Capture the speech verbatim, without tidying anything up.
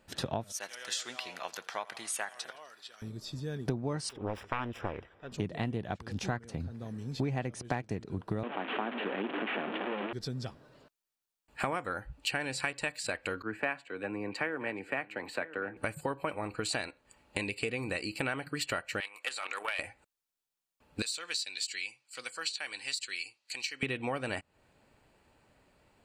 to offset the shrinking of the property sector. The worst was farm trade. It ended up contracting. We had expected it would grow by five to eight percent. However, China's high-tech sector grew faster than the entire manufacturing sector by four point one percent, indicating that economic restructuring is underway. The service industry, for the first time in history, contributed more than a